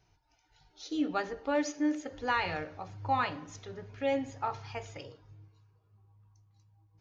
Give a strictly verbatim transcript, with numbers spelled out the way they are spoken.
He was a personal supplier of coins to the Prince of Hesse.